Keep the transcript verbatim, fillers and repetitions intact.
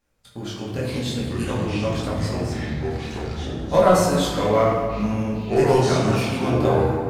Szkół technicznych w dokształcących oraz szkoła technikalna montowa.